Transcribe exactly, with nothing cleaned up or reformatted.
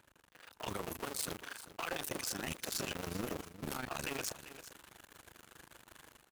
I'll go with Wilson. I don't think it's an eight decision, is it? No. I think it's